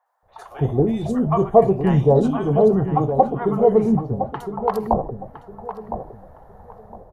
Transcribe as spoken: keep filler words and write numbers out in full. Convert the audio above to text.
The Republican Games, the name of the Republican Revolution.